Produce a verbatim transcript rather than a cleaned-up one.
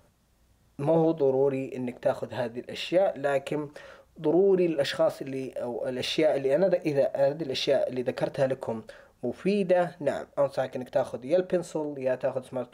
ما هو ضروري انك تاخذ هذه الاشياء، لكن ضروري الاشخاص اللي او الاشياء اللي انا اذا هذه الاشياء اللي ذكرتها لكم مفيدة، نعم انصحك انك تاخذ يا البنسل يا تاخذ سمارت